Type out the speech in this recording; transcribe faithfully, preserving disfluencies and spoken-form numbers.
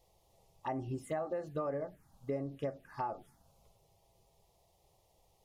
And his eldest daughter then kept house.